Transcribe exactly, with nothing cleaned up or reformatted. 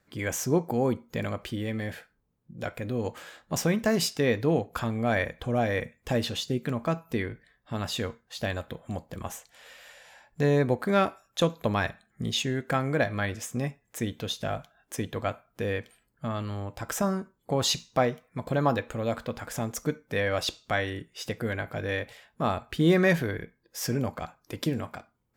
気がすごく多いっていうのが ピーエムエフ だけど、まあ、それに対してどう考え、捉え、対処していくのかっていう話をしたいなと思ってます。で、僕がちょっと前、にしゅうかんぐらい前にですね、ツイートしたツイートがあって、あの、たくさんこう失敗、まあ、これまでプロダクトたくさん作っては失敗してくる中で、まあ ピーエムエフ するのか、できるのか